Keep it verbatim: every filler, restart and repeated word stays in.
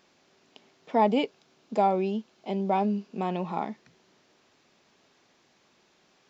Pradip Gauri and Ram Manohar